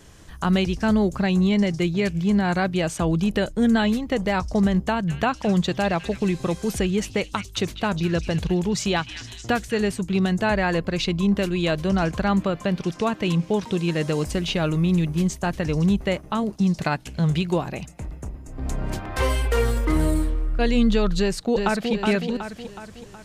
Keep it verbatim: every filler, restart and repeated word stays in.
Americano-ucrainiene de ieri din Arabia Saudită, înainte de a comenta dacă o încetare a focului propusă este acceptabilă pentru Rusia. Taxele suplimentare ale președintelui Donald Trump pentru toate importurile de oțel și aluminiu din Statele Unite au intrat în vigoare. Călin Georgescu ar fi pierdut